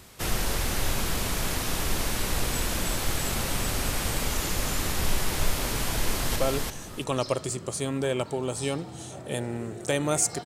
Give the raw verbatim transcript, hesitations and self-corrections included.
Y con la participación de la población en temas que